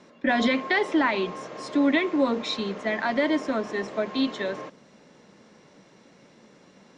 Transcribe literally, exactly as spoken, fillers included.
Projector slides, student worksheets, and other resources for teachers